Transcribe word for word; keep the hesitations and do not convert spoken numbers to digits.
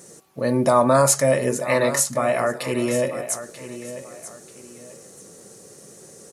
When Dalmasca is annexed by Arcadia, its